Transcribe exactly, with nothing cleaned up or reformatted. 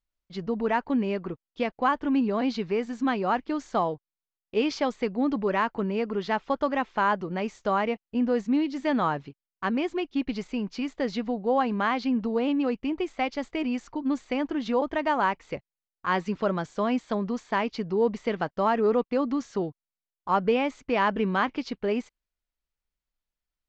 do buraco negro, que é quatro milhões de vezes maior que o Sol. Este é o segundo buraco negro já fotografado na história, em dois mil e dezenove. A mesma equipe de cientistas divulgou a imagem do M oitenta e sete asterisco no centro de outra galáxia. As informações são do site do Observatório Europeu do Sul. O B S P abre Marketplace